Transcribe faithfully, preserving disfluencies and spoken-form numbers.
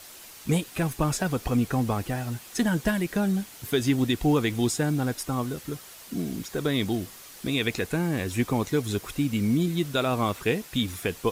Mais quand vous pensez à votre premier compte bancaire, tu sais, dans le temps à l'école, là, vous faisiez vos dépôts avec vos scènes dans la petite enveloppe. Là. Hum, c'était bien beau. Mais avec le temps, ce vieux compte-là vous a coûté des milliers de dollars en frais, puis vous faites pas